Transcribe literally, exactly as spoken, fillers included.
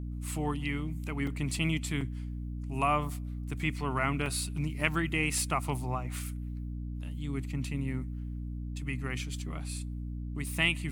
for you, that we would continue to love the people around us in the everyday stuff of life, that you would continue to be gracious to us. We thank you